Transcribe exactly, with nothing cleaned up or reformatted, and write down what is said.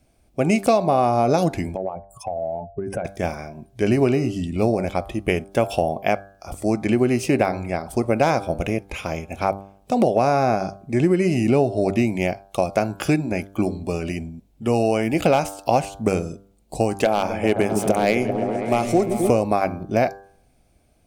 วันนี้ก็มาเล่าถึงประวัติของบริษัทอย่าง Delivery Hero นะครับที่เป็นเจ้าของแอป Food Delivery ชื่อดังอย่าง Foodpanda ของประเทศไทยนะครับต้องบอกว่า Delivery Hero Holding เนี่ยก่อตั้งขึ้นในกรุงเบอร์ลินโดยนิโคลัส ออสเบิร์ก โคจา เฮเบนสไตน์ มาคุส เฟอร์มันและ